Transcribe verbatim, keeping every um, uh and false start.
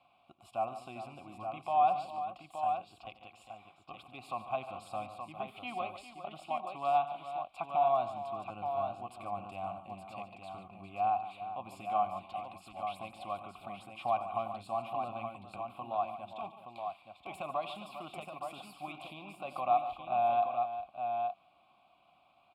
at the start of the season that we would be biased, we would say that the tactics looks the best on paper. So every few weeks, I just like to uh, tuck my eyes into a bit of uh, what's going down in tactics where we are. Obviously going on Tactics Watch, thanks to our good friends at Trident Home Design for Living and Built for Life. Now still, big celebrations for the Tactics this weekend. They got up uh,